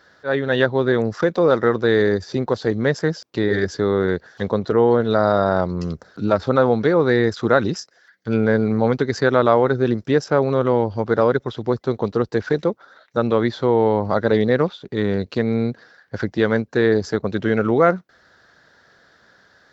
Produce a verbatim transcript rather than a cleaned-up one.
Hay un hallazgo de un feto de alrededor de cinco o seis meses que se encontró en la, la zona de bombeo de Suralis. En el momento que se hacían las labores de limpieza, uno de los operadores, por supuesto, encontró este feto, dando aviso a Carabineros, eh, quien efectivamente se constituyó en el lugar.